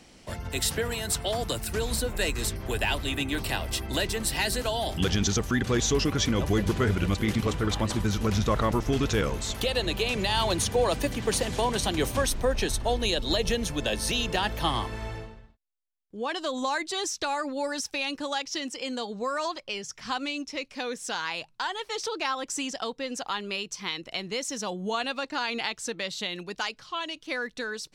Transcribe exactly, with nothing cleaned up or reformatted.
Experience all the thrills of Vegas without leaving your couch. Legends has it all. Legends is a free-to-play social casino. Void where prohibited. Must be eighteen plus. Play responsibly. Visit legends dot com for full details. Get in the game now and score a fifty percent bonus on your first purchase only at legends with a z dot com. One of the largest Star Wars fan collections in the world is coming to Cosi. Unofficial Galaxies opens on May tenth, and this is a one-of-a-kind exhibition with iconic characters,